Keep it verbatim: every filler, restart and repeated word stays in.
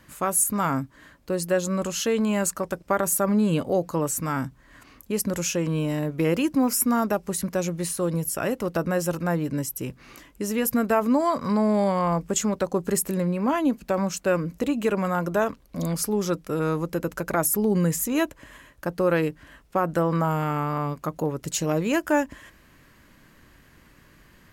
фаз сна, то есть даже нарушение, скажем так, парасомнии около сна. Есть нарушение биоритмов сна, допустим, та же бессонница, а это вот одна из разновидностей. Известно давно, но почему такое пристальное внимание? Потому что триггером иногда служит вот этот как раз лунный свет, который падал на какого-то человека.